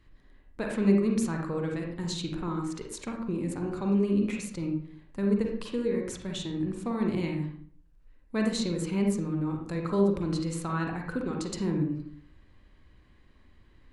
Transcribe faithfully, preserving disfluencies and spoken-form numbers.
But from the glimpse I caught of it as she passed, it struck me as uncommonly interesting, though with a peculiar expression and foreign air. Whether she was handsome or not, though called upon to decide, I could not determine.